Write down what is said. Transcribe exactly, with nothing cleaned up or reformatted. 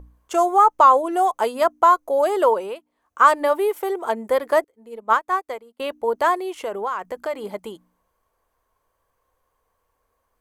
ચૌવા Paulo Ayyappa કોએલ્હોએ આ નવી film અંતર્ગત નિર્માતા તરીકે પોતાની શરૂઆત કરી હતી.